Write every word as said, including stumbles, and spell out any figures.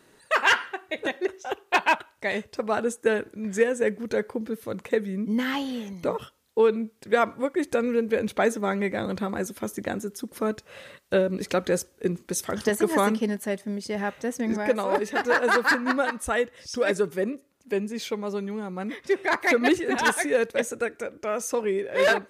Geil. Taban ist der, ein sehr, sehr guter Kumpel von Kevin. Nein. Doch. Und wir haben wirklich, dann sind wir in den Speisewagen gegangen und haben also fast die ganze Zugfahrt, ähm, ich glaube, der ist in, bis Frankfurt Ach, deswegen gefahren. Deswegen hast du keine Zeit für mich gehabt, deswegen war Genau, so. Ich hatte also für niemanden Zeit. Du, also wenn, wenn sich schon mal so ein junger Mann für mich interessiert, weißt du, da, da sorry, also